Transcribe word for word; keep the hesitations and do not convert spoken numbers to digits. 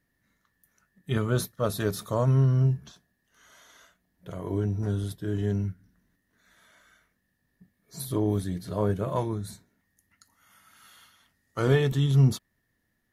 Ihr wisst, was jetzt kommt. Da unten ist das Türchen. So sieht es heute aus. Bei diesem